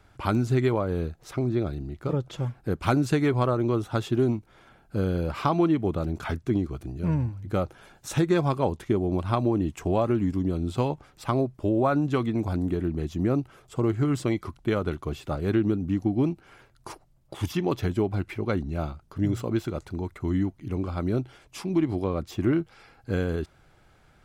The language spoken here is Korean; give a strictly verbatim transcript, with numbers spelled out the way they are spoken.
반세계화의 상징 아닙니까? 그렇죠. 예, 반세계화라는 건 사실은 에, 하모니보다는 갈등이거든요. 음. 그러니까 세계화가 어떻게 보면 하모니, 조화를 이루면서 상호 보완적인 관계를 맺으면 서로 효율성이 극대화될 것이다. 예를 들면 미국은 그, 굳이 뭐 제조업할 필요가 있냐. 금융 서비스 같은 거, 교육 이런 거 하면 충분히 부가가치를 에,